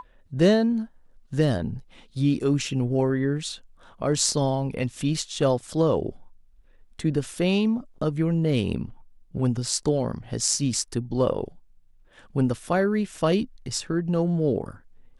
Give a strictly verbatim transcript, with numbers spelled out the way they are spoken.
Then, then, ye ocean warriors, our song and feast shall flow to the fame of your name when the storm has ceased to blow, when the fiery fight is heard no more,